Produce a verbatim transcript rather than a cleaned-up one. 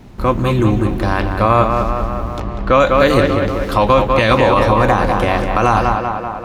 ก็ไม่รู้เหมือนกันก็ก็เห็นเขาก็แกก็บอกว่าเขาก็ด่าแกปะล่ะ